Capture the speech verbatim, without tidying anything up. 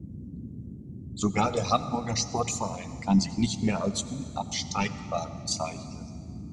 Sogar der Hamburger Sportverein kann sich nicht mehr als unabstreitbar bezeichnen.